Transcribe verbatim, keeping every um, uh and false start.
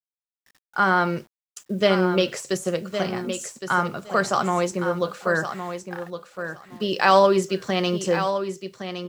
um, then um, make specific plans. Make specific um, of plans. course, I'm always going to um, look for. I'm always going to look for. Be I'll always be planning be, to. I'll always be planning